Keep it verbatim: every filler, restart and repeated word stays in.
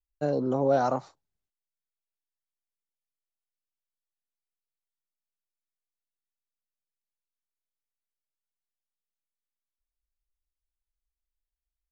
اللي هو يعرف.